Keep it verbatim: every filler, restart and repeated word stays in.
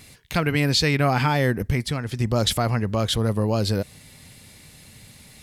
come to me and say, you know, I hired, I paid two hundred fifty bucks, five hundred bucks, whatever it was.